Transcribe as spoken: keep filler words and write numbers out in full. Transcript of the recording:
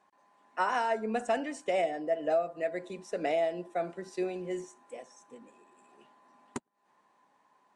Ah, you must understand that love never keeps a man from pursuing his destiny.